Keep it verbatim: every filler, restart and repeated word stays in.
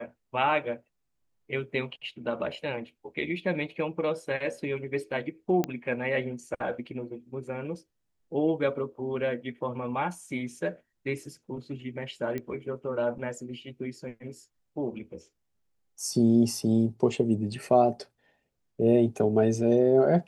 vaga, eu tenho que estudar bastante, porque justamente que é um processo em universidade pública, né? E a gente sabe que nos últimos anos houve a procura de forma maciça desses cursos de mestrado e pós-doutorado nessas instituições públicas. Sim, sim, poxa vida, de fato. É, então, mas é, é